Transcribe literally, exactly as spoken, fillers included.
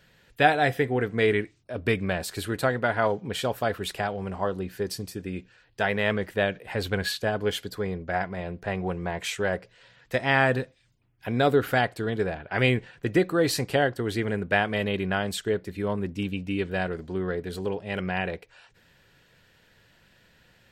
That, I think, would have made it a big mess, because we were talking about how Michelle Pfeiffer's Catwoman hardly fits into the dynamic that has been established between Batman, Penguin, Max Schreck. To add another factor into that, I mean, the Dick Grayson character was even in the Batman eighty-nine script. If you own the D V D of that or the Blu-ray, there's a little animatic.